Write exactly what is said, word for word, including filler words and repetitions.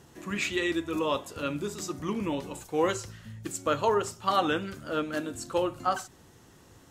Appreciate it a lot. Um, this is a blue note, of course. It's by Horace Parlan um, and it's called Us.